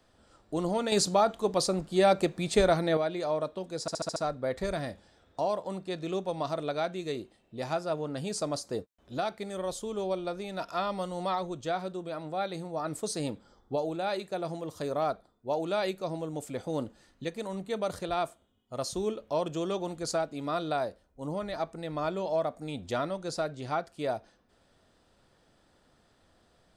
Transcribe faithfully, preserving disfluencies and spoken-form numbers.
उन्होंने इस बात को पसंद किया कि पीछे रहने वाली औरतों के साथ साथ बैठे रहें और उनके दिलों पर महर लगा दी गई, लिहाजा वो नहीं समझते। लाकिन रसूल वल्लज़ीना आमनू माअहु जाहदू बिअम्वालिहिम व अनफुसिहिम व उलाइका लहुमुल खैरात व उलाइका हुमुल मुफ्लिहून। लेकिन उनके बरखिलाफ़ रसूल और जो लोग उनके साथ ईमान लाए, उन्होंने अपने मालों और अपनी जानों के साथ जिहाद किया,